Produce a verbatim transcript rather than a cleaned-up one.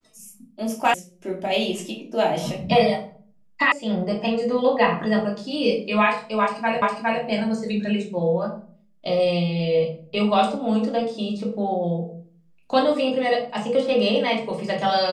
Uns quatro por país? O que que tu acha? É, cara, assim, depende do lugar. Por exemplo, aqui eu acho, eu acho que vale, eu acho que vale a pena você vir pra Lisboa. É, eu gosto muito daqui, tipo, quando eu vim a primeira, assim que eu cheguei, né, tipo, eu fiz aquela